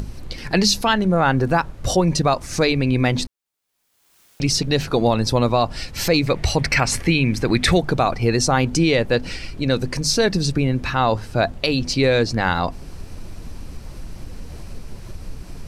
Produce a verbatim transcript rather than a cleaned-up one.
And just finally, Miranda, that point about framing you mentioned, a really significant one. It's one of our favourite podcast themes that we talk about here, this idea that, you know, the Conservatives have been in power for eight years now.